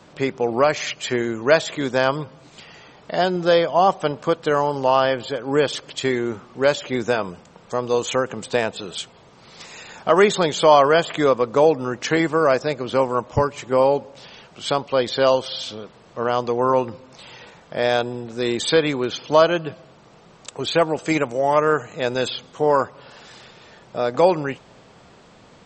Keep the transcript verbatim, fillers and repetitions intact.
People rush to rescue them, and they often put their own lives at risk to rescue them from those circumstances. I recently saw a rescue of a golden retriever. I think it was over in Portugal, someplace else around the world. And the city was flooded with several feet of water, and this poor uh, golden retriever